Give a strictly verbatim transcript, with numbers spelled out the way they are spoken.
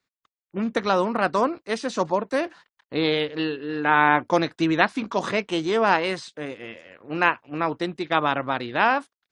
un teclado, un ratón, ese soporte, eh, la conectividad cinco G que lleva es eh, una, una auténtica barbaridad.